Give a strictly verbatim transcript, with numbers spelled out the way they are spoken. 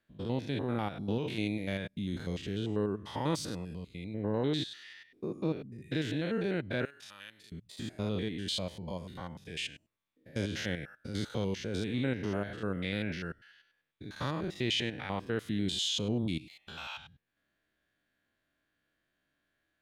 Both they were not looking at you coaches. We're constantly looking. We're always, uh, there's never been a better time to, to elevate yourself above the competition. As a trainer, as a coach, as a, even a director or manager, the competition out there for you is so weak.